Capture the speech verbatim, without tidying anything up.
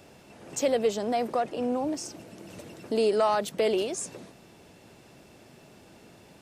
television, they've got enormously large bellies.